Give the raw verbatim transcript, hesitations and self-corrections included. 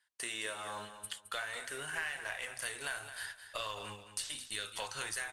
Thì, ờ, cái thứ hai là em thấy là, ờ, chị, ờ, có thời gian